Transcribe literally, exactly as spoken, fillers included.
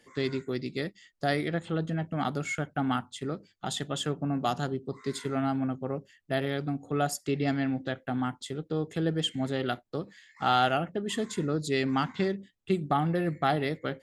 তো এদিকে ওইদিকে, তাই এটা খেলার জন্য একদম আদর্শ একটা মাঠ ছিল। আশেপাশেও কোনো বাধা বিপত্তি ছিল না, মনে করো ডাইরেক্ট একদম খোলা স্টেডিয়ামের মতো একটা মাঠ ছিল, তো খেলে বেশ মজাই লাগতো। আর আরেকটা বিষয় ছিল যে মাঠের ঠিক বাউন্ডারির বাইরে